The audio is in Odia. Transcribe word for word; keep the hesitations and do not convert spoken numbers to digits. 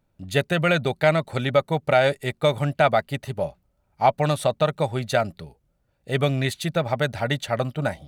ଯେତେବେଳେ ଦୋକାନ ଖୋଲିବାକୁ ପ୍ରାୟ ଏକ ଘଣ୍ଟା ବାକି ଥିବ, ଆପଣ ସତର୍କ ହୋଇଯାଆନ୍ତୁ ଏବଂ ନିଶ୍ଚିତ ଭାବେ ଧାଡ଼ି ଛାଡ଼ନ୍ତୁ ନାହିଁ ।